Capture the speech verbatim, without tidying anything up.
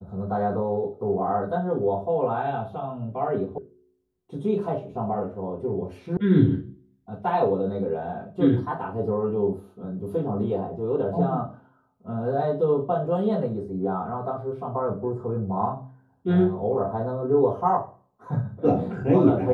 可能大家都都玩，但是我后来啊上班以后，就最开始上班的时候，就是我师嗯呃带我的那个人，就是他打台球就嗯就非常厉害，就有点像呃哎就半专业的意思一样。然后当时上班也不是特别忙，嗯、呃，偶尔还能溜个号。然后呢，他